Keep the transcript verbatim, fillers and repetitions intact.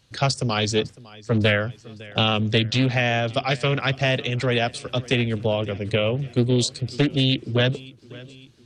customize it from there. Um, they do have iPhone, iPad, Android apps for updating your blog on the go. Google's completely web